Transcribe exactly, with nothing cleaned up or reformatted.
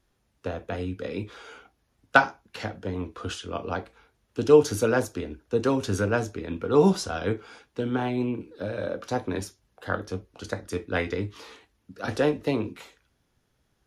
their baby, that kept being pushed a lot. Like, the daughter's a lesbian, the daughter's a lesbian, but also the main uh, protagonist character, detective lady, I don't think